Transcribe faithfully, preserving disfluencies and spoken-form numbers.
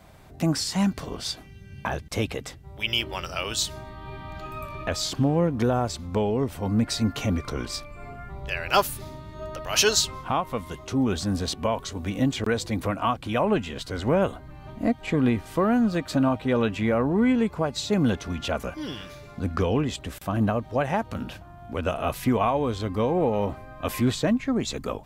Samples. I'll take it. We need one of those. A small glass bowl for mixing chemicals. Fair enough. The brushes? Half of the tools in this box will be interesting for an archaeologist as well. Actually, forensics and archaeology are really quite similar to each other. Hmm. The goal is to find out what happened, whether a few hours ago or a few centuries ago.